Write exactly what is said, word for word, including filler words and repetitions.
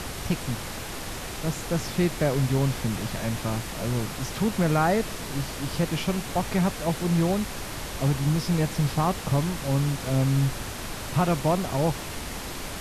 Ticken. Das, das fehlt bei Union, finde ich einfach. Also es tut mir leid, ich, ich hätte schon Bock gehabt auf Union, aber die müssen jetzt in Fahrt kommen und ähm, Paderborn auch.